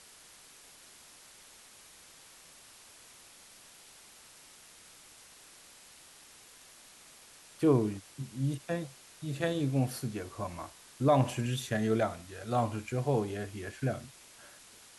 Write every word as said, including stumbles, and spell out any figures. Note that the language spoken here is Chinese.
就一天一天一共四节课嘛，浪池之前有两节，浪池之后也也是两节。